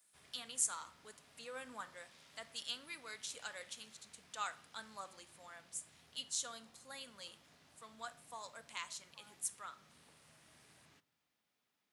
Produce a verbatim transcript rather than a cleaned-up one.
Annie saw, with fear and wonder, that the angry words she uttered changed into dark, unlovely forms, each showing plainly from what fault or passion it had sprung.